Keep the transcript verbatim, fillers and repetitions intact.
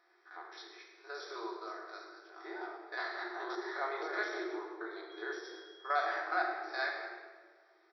conversation. That's Philip Dar does the job. Yeah. I mean, especially if we're bringing their shit. Right, right, exactly.